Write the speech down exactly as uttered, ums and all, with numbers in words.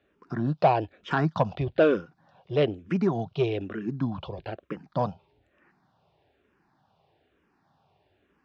หรือการใช้คอมพิวเตอร์เล่นวิดีโอเกมหรือดูโทรทัศน์เป็นต้น